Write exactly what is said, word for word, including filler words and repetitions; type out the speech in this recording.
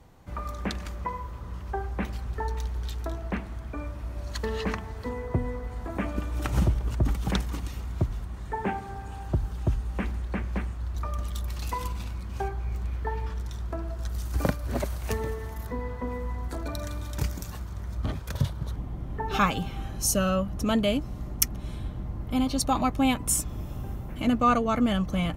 Hi, so it's Monday and I just bought more plants and I bought a watermelon plant.